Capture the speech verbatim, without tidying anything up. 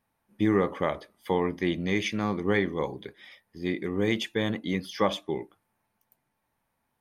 Bureaucrat for the National Railroad, the Reichsbahn in Strasbourg.